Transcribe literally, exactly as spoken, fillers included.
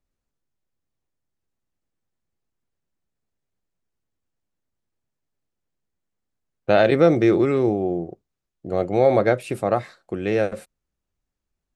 تقريبا بيقولوا مجموعه ما جابش فراح كلية